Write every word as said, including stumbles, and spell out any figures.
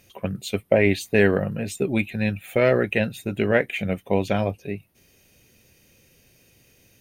consequence of Bayes' theorem is that we can infer against the direction of causality.